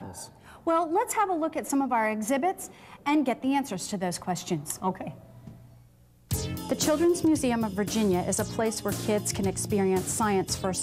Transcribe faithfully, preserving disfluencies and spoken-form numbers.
Yes. Well, let's have a look at some of our exhibits and get the answers to those questions. Okay. The Children's Museum of Virginia is a place where kids can experience science firsthand.